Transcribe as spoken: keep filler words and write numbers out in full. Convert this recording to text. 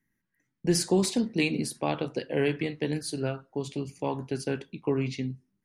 This coastal plain is part of the Arabian Peninsula Coastal Fog Desert ecoregion.